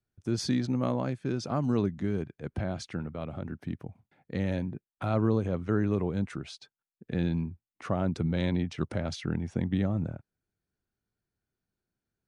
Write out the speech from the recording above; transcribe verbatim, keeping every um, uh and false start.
this season of my life is I'm really good at pastoring about one hundred people. And I really have very little interest in trying to manage or pastor anything beyond that.